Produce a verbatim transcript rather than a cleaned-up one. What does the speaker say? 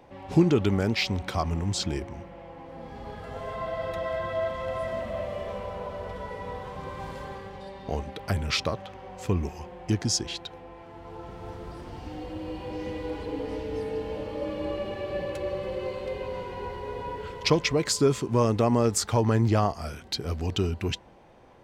Hunderte Menschen kamen ums Leben. Und eine Stadt verlor ihr Gesicht. George Wagstaff war damals kaum ein Jahr alt. Er wurde durch